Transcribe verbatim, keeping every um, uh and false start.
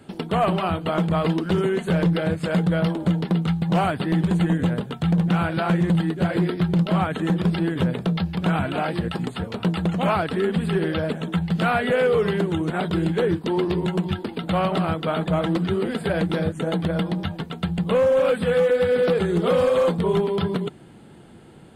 kọ́ wọn àgbààgbà olórí ṣẹ̀gẹ̀ṣẹ̀gẹ̀ o wọ́n àṣẹ níṣe rẹ̀ náà láyé ti dáyé wọ́n àṣẹ níṣe rẹ̀ náà láyé ti ṣẹ̀wá wọ́n àṣẹ níṣe rẹ̀ láyé orin wò lágbèlé ìkorò kọ́ wọn àgbààgbà olórí ṣẹ̀gẹ̀ṣẹ̀gẹ̀ o ó ṣe ó kó.